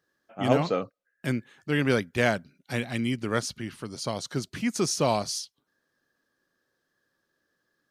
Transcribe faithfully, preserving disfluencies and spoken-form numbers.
I you hope know? so. And they're going to be like, Dad, I, I need the recipe for the sauce. Because pizza sauce